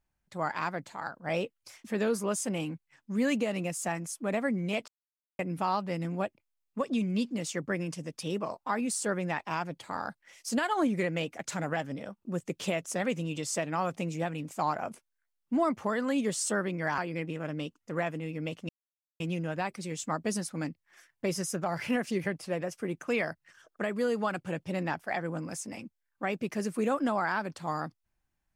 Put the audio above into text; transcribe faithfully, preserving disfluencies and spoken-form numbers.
to our avatar, right? For those listening, really getting a sense, whatever niche you get involved in and what, what uniqueness you're bringing to the table. Are you serving that avatar? So not only are you going to make a ton of revenue with the kits and everything you just said and all the things you haven't even thought of, more importantly, you're serving your avatar. You're going to be able to make the revenue you're making. And you know that because you're a smart businesswoman. Basis of our interview here today, that's pretty clear. But I really want to put a pin in that for everyone listening, right? Because if we don't know our avatar,